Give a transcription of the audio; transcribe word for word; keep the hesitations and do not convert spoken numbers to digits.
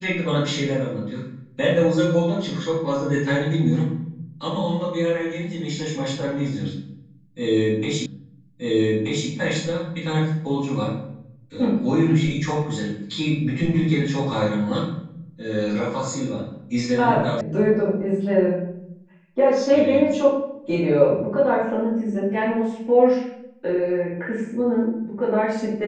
Sürekli bana bir şeyler anlatıyor. Ben de uzak olduğum için çok fazla detayını bilmiyorum. Ama onunla bir araya gelince Beşiktaş maçlarını izliyoruz. Ee, Beşik, e, Beşiktaş'ta bir tane futbolcu var. Ee, Hı. oyun şeyi çok güzel. Ki bütün Türkiye'de çok hayran ona. Ee, Rafa Silva. İzledin mi Ha, daha? duydum, izledim. Ya şey beni Evet. çok geliyor. Bu kadar fanatizm, yani o spor e, kısmının bu kadar şiddet